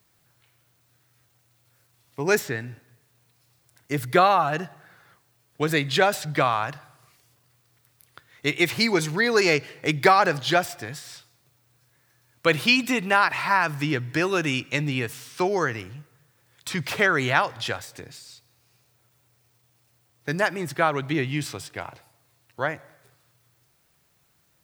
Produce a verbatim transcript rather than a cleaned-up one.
But listen, if God was a just God, if he was really a, a God of justice, but he did not have the ability and the authority to carry out justice, then that means God would be a useless God, right?